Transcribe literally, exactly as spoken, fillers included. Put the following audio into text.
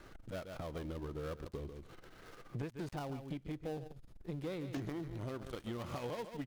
that's how they number their episodes. This is how we keep people engaged. Mm-hmm. one hundred percent. You know how else we